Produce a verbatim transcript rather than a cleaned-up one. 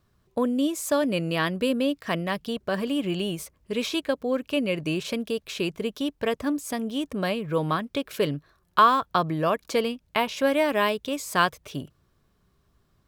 उन्नीस सौ निन्यानवे में खन्ना की पहली रिलीज़ ऋषि कपूर के निर्देशन के क्षेत्र की प्रथम संगीतमय रोमांटिक फ़िल्म आ अब लौट चलें ऐश्वर्या राय के साथ थी।